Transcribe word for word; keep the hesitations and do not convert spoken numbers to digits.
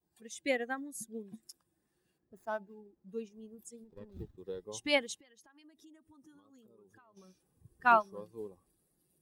Mas espera, dá-me um segundo. Passado dois minutos ainda. Espera, espera, está mesmo aqui na ponta da língua. Calma, calma.